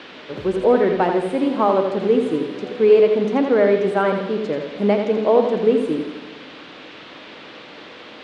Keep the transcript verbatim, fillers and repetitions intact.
was ordered by the City Hall of Tbilisi to create a contemporary design feature connecting Old Tbilisi